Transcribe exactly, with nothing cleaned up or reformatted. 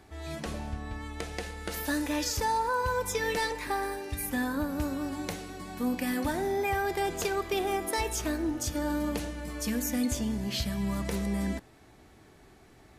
放开手就让它走，不该挽留的就别再强求，就算今生我不能